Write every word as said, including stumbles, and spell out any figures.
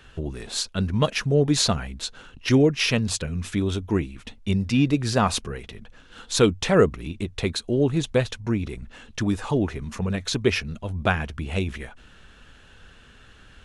All this, and much more besides, George Shenstone feels aggrieved, indeed exasperated, so terribly it takes all his best breeding to withhold him from an exhibition of bad behaviour.